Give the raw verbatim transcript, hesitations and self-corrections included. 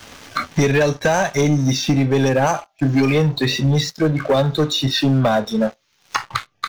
In realtà egli si rivelerà più violento e sinistro di quanto ci si immagina.